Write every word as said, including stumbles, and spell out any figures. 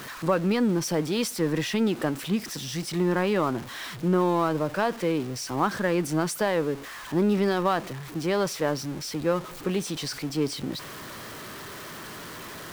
в обмен на содействие в решении конфликта с жителями района. Но адвокаты и сама Храидзе настаивают, она не виновата. Дело связано с ее политической деятельностью.